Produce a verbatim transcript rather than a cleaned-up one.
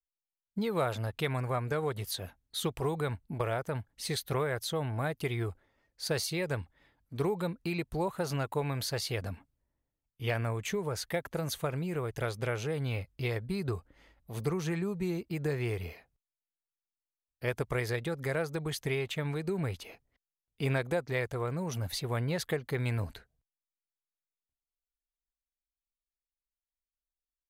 Неважно, кем он вам доводится – супругом, братом, сестрой, отцом, матерью, соседом, другом или плохо знакомым соседом. Я научу вас, как трансформировать раздражение и обиду в дружелюбие и доверие. Это произойдет гораздо быстрее, чем вы думаете. Иногда для этого нужно всего несколько минут.